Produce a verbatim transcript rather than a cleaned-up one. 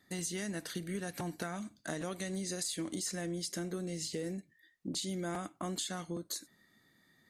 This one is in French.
Indonésienne attribue l'attentat à l'organisation islamiste indonésienne Jemaah Ansharut.